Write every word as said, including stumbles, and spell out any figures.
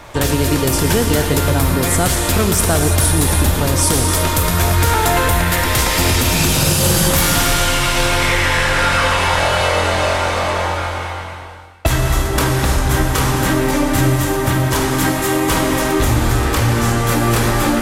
Дорогие видеосюжет для телеканала Белсат про виставу «Смутки поясов».